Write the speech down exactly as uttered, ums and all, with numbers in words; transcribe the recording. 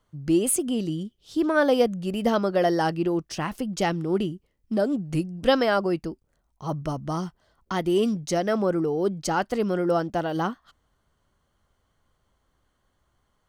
ಬೇಸಿಗೆಲಿ ಹಿಮಾಲಯದ್ ಗಿರಿಧಾಮಗಳಲ್ಲಾಗಿರೋ traffic jam ನೋಡಿ ನಂಗ್ ದಿಗ್ಭ್ರಮೆ ಆಗೋಯ್ತು. ಅಬ್ಬಬ್ಬಾ! ಅದೇನ್ ಜನಮರುಳೋ ಜಾತ್ರೆ ಮರುಳೋ ಅಂತಾರಲ!